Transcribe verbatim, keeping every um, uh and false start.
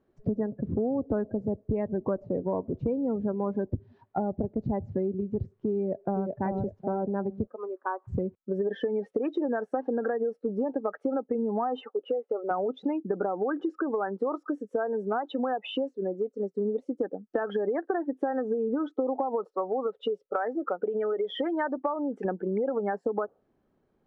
Студент КФУ только за первый год своего обучения уже может э, прокачать свои лидерские э, качества, навыки коммуникации. В завершении встречи Ленар Сафин наградил студентов, активно принимающих участие в научной, добровольческой, волонтерской, социально значимой и общественной деятельности университета. Также ректор официально заявил, что руководство вуза в честь праздника приняло решение о дополнительном премировании особо